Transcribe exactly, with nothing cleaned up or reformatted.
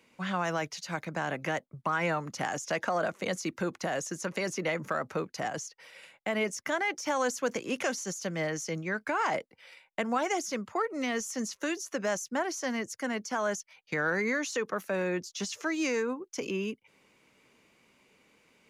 Wow, I like to talk about a gut biome test. I call it a fancy poop test. It's a fancy name for a poop test. And it's going to tell us what the ecosystem is in your gut. And why that's important is since food's the best medicine, it's going to tell us, here are your superfoods just for you to eat.